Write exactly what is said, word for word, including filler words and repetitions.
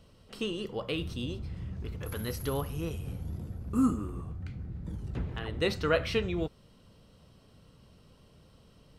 key, or a key, we can open this door here. Ooh. And in this direction you will